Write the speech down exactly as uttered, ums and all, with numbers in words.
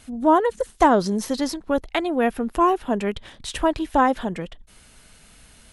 One of the thousands that isn't worth anywhere from five hundred to twenty-five hundred.